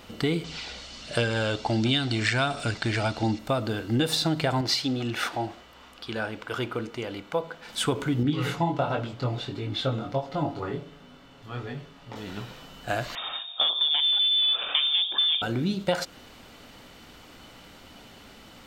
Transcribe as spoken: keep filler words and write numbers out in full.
Euh, combien déjà, euh, que je raconte pas, de neuf cent quarante-six mille francs qu'il a récolté à l'époque, soit plus de mille oui. francs par habitant. C'était une somme importante. Oui, oui, oui. oui non. Hein? À lui, personne.